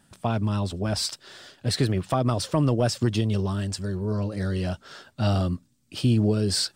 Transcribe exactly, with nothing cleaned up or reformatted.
five miles west, excuse me, five miles from the West Virginia lines, very rural area. Um, he was